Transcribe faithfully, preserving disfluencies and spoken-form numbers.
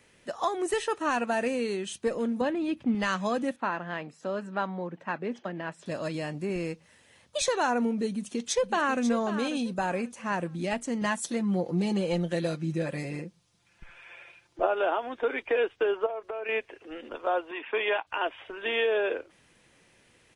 آموزش و پرورش به عنوان یک نهاد فرهنگساز و مرتبط با نسل آینده میشه برامون بگید که چه برنامه‌ای برای تربیت نسل مؤمن انقلابی داره؟ بله، همونطوری که استحضار دارید، وظیفه اصلی